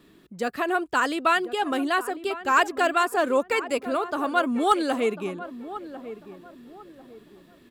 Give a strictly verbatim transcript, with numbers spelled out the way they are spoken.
जखन हम तालिबानकेँ महिलासभकेँ काज करबासँ रोकैत देखलहुँ तऽ हमर मोन लहरि गेल।